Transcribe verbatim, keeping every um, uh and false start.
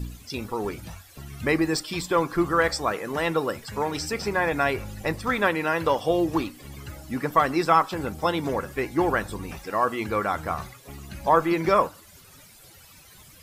team per week. Maybe this Keystone Cougar X Lite in Land O'Lakes for only sixty-nine dollars a night and three ninety-nine the whole week. You can find these options and plenty more to fit your rental needs at R V and go dot com. R V and Go.